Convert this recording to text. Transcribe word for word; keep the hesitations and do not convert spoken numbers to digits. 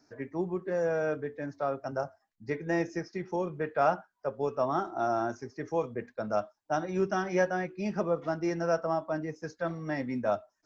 thirty two bit bit install कंदा जेकॾहिं sixty four bit आहे त पोइ तव्हां सिक्सटी फोर बिट कंदा तव्हां इहो तव्हां इहा तव्हांखे कीअं ख़बर पवंदी इन लाइ तव्हां पंहिंजे सिस्टम में वेंदा